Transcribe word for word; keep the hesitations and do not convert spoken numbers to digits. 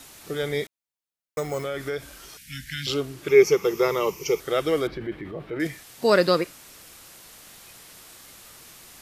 Koljani, imamo negde, kažem, tridesetak dana od početka radova da će biti gotovi. Pored ovih